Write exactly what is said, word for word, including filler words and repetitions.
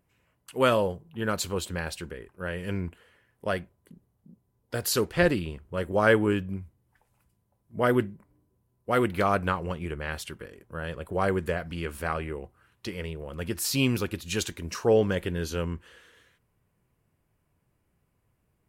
well, you're not supposed to masturbate, right? And like, that's so petty. Like, why would, why would, why would God not want you to masturbate, right? Like, why would that be of value to anyone? Like, it seems like it's just a control mechanism